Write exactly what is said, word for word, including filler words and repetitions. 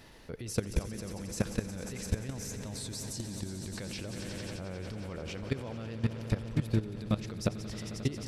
Et ça lui permet d'avoir une certaine expérience dans ce style de, de catch-là. Euh, donc voilà, j'aimerais voir Mariam faire plus de, de matchs comme ça. Et